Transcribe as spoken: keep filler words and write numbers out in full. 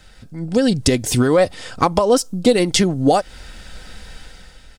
really dig through it. Uh, but let's get into what